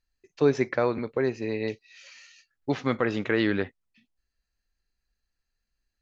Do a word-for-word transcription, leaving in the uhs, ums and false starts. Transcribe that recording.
todo ese caos me parece, uf, me parece increíble.